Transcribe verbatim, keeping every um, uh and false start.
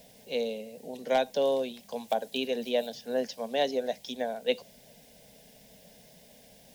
eh, un rato y compartir el Día Nacional del Chamamé allí en la esquina de